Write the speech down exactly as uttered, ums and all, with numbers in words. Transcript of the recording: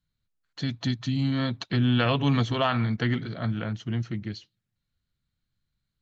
تي تي تي العضو المسؤول عن إنتاج الأ- الأنسولين في الجسم.